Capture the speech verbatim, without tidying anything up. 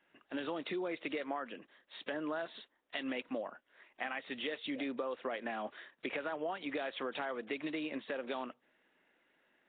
And there's only two ways to get margin: spend less and make more. And I suggest you do both right now, because I want you guys to retire with dignity instead of going,